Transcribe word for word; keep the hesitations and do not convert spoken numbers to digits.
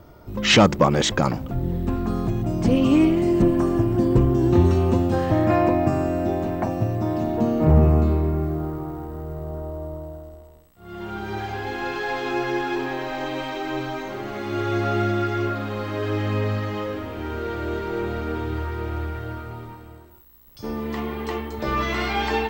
Շատ բան ես կանում.